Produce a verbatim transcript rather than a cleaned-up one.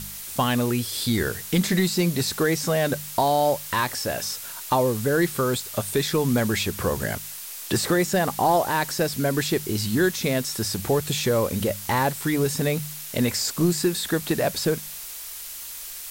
finally here. Introducing Disgraceland All Access, our very first official membership program. Disgraceland All Access membership is your chance to support the show and get ad-free listening and exclusive scripted episode